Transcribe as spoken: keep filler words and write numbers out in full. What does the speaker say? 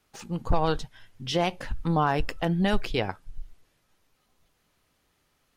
often called Jack, Mike and Nokia.